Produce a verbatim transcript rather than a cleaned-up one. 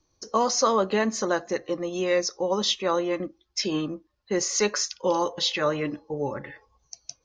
He was also again selected in the year's All-Australian team, his sixth All-Australian award.